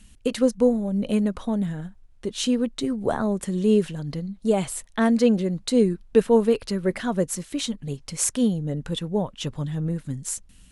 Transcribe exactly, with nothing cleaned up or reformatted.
It was borne in upon her that she would do well to leave London, yes, and England too, before Victor recovered sufficiently to scheme and put a watch upon her movements.